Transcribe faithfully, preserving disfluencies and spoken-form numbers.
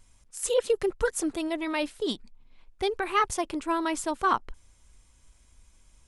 See if you can put something under my feet. Then perhaps I can draw myself up.